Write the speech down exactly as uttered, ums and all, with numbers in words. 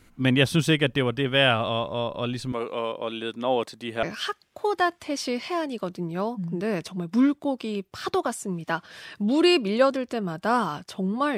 Men jeg synes ikke, at det var det værd at, at, at, ligesom at, at, at lede den over til de her. 하코다테시 해안이거든요. 근데 정말 물고기 파도 같습니다. 물이 밀려들 때마다 정말